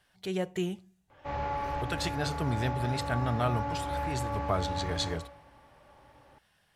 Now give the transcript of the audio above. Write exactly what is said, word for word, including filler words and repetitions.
Και γιατί? Όταν ξεκινάς από το μηδέν που δεν έχεις κανέναν άλλον, πώς θα χτίζεται το puzzle σιγά σιγά?